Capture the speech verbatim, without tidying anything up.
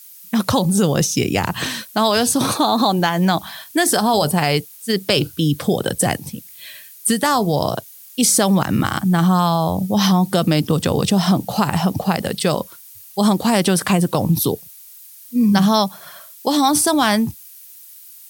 要控制我血压，然后我就说好好难哦。那时候我才是被逼迫的暂停，直到我一生完嘛，然后我好像隔没多久，我就很快很快的就我很快的就是开始工作，嗯，然后我好像生完